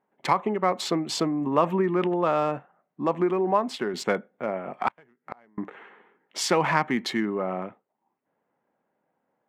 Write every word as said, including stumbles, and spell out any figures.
talking about some some lovely little uh, lovely little monsters that uh, I, I'm so happy to uh,